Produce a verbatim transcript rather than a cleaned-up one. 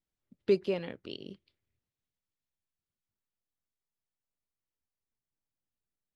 beginner bee.